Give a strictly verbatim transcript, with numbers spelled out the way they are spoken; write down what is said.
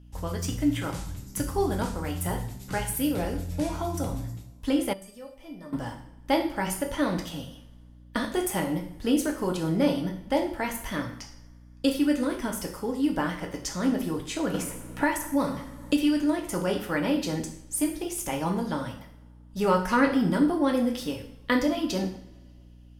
Quality control. To call an operator, press zero or hold on. Please enter your PIN number, then press the pound key. At the tone, please record your name, then press pound. If you would like us to call you back at the time of your choice, press one. If you would like to wait for an agent, simply stay on the line. You are currently number one in the queue, and an agent